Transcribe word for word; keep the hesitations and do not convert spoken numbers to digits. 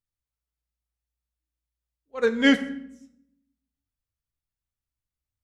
What a nuisance.